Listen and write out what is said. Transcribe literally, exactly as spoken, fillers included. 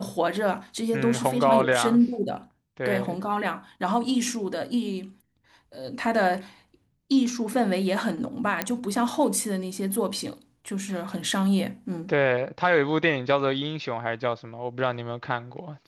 活着，这些都嗯，红是非常有高粱，深度的。对，对，红高粱，然后艺术的艺，呃，它的艺术氛围也很浓吧，就不像后期的那些作品，就是很商业。嗯。对，他有一部电影叫做《英雄》还是叫什么，我不知道你有没有看过，